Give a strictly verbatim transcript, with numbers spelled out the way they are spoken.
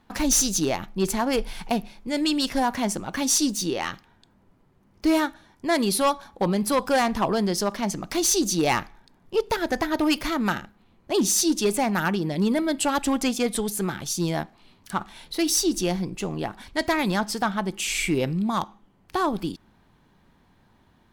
看细节啊，你才会哎，那秘密课要看什么？看细节啊。对啊，那你说我们做个案讨论的时候看什么？看细节啊，因为大的大家都会看嘛。那你细节在哪里呢？你能不能抓住这些蛛丝马迹呢？好，所以细节很重要。那当然你要知道它的全貌到底